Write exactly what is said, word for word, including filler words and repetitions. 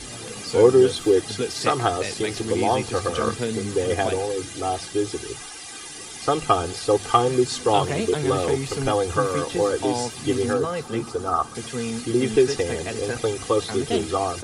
So odors the, which the somehow seemed to really belong to her whom they had only last visited. Sometimes so kindly strong okay, with glow, propelling her, or at least giving her sleep enough to leave his hand and cling closely to his arm.